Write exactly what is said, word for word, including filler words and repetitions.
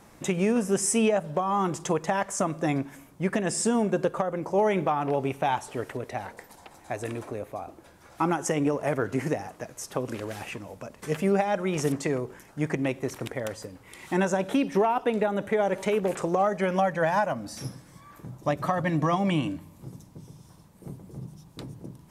To use the C F bond to attack something, you can assume that the carbon-chlorine bond will be faster to attack as a nucleophile. I'm not saying you'll ever do that. That's totally irrational. But if you had reason to, you could make this comparison. And as I keep dropping down the periodic table to larger and larger atoms, like carbon-bromine,